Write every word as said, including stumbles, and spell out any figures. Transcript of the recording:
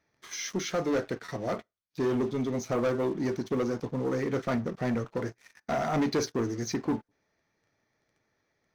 সুস্বাদু একটা খাবার, যে লোকজন যখন সার্ভাইভাল ইয়েতে চলে যায় তখন ওরা এটা ফাইন্ড ফাইন্ড আউট করে। আমি টেস্ট করে দেখেছি, খুব